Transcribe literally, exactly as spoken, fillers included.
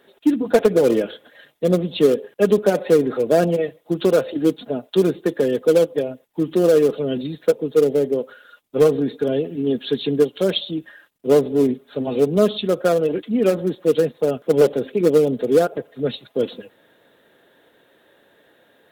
w kilku kategoriach. Mianowicie edukacja i wychowanie, kultura fizyczna, turystyka i ekologia, kultura i ochrona dziedzictwa kulturowego, rozwój w skrajnie przedsiębiorczości, rozwój samorządności lokalnej i rozwój społeczeństwa obywatelskiego, wolontariatu, aktywności społecznej.